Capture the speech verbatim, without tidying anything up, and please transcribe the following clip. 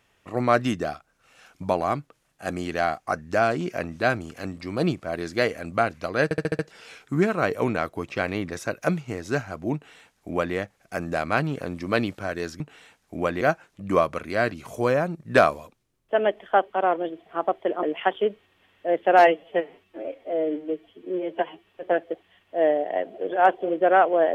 ڕوومادیدا، بەڵام ئەمیرە عەدایی ئەندامی ئەنجومەنی پارێزگای ئەنبار دەڵێت وێڕای ئەو ناکۆکیانەی لەسەر ئەم هێزە هەبوون وەلێ ئەندامانی ئەنجومەنی پارێزگن وەلێ دوابڕیاری خۆیان داوە. تم اتخاذ قرار مجلس محافظة الحشد سرايا تحت رئاسة الوزراء